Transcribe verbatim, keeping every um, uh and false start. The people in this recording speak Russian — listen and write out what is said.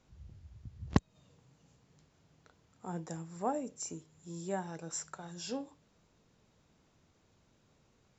а давайте я расскажу